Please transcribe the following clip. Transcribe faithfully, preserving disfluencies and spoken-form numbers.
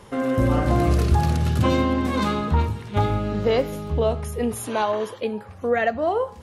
This looks and smells incredible.